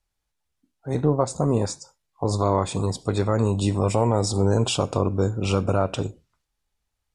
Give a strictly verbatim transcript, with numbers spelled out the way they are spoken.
— A ilu was tam jest? — ozwała się niespodziewanie dziwożona z wnętrza torby żebraczej.